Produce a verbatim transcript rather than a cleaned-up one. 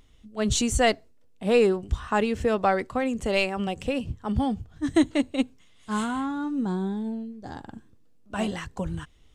when she said, hey, how do you feel about recording today? I'm like, hey, I'm home. Amanda. Baila con la